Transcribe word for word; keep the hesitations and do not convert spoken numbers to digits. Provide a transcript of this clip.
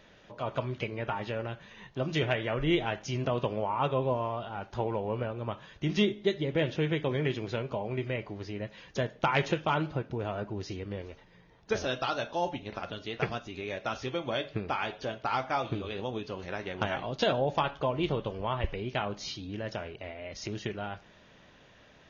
啊咁勁嘅大將啦，諗住係有啲啊戰鬥動畫嗰個啊套路咁樣噶嘛，點知一嘢俾人吹飛，究竟你仲想講啲咩故事咧？就係、是、帶出翻佢背後嘅故事咁樣嘅。即係實際打就係嗰邊嘅大將自己打翻自己嘅，但係小兵會喺大將打交以外嘅地方會做其他嘢。係、嗯、啊，我即係我發覺呢套動畫係比較似咧，就係、是、誒、呃、小説啦。